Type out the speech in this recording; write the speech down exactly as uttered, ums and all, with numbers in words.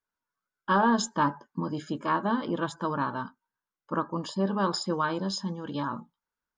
Ha estat modificada i restaurada, però conserva el seu aire senyorial.